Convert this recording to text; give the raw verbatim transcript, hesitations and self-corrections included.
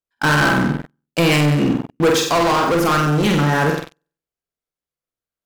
Um, and which a lot was on me and my attitude.